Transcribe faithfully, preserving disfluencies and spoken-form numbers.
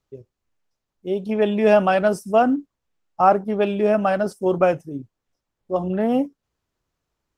ए की वैल्यू है minus one, are की वैल्यू है माइनस फोर बाय थ्री। तो हमने